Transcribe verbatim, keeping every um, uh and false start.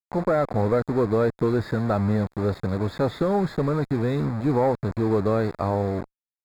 acompanhar com o Roberto Godoy todo esse andamento dessa negociação. Semana que vem, de volta aqui o Godoy ao